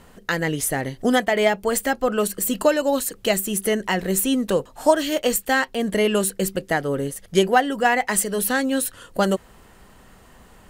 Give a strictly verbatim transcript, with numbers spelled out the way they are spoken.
analizar. Una tarea puesta por los psicólogos que asisten al recinto. Jorge está entre los espectadores. Llegó al lugar hace dos años cuando